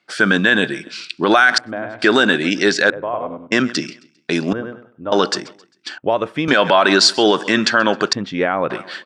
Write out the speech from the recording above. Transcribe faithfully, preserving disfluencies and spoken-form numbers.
femininity. Relaxed masculinity is at bottom empty, a limp nullity, while the female body is full of internal potentiality,